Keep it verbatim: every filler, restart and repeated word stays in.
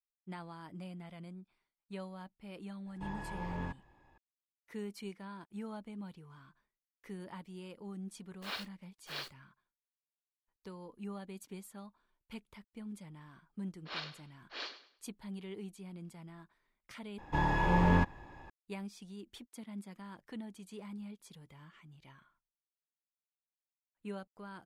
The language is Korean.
나와 내 나라는 여호와 앞에 영원히 무죄하니 그 죄가 요압의 머리와 그 아비의 온 집으로 돌아갈지어다. 또 요압의 집에서 백탁병자나 문둥병자나 지팡이를 의지하는 자나 칼에 양식이 핍절한 자가 끊어지지 아니할지로다 하니라. 요압과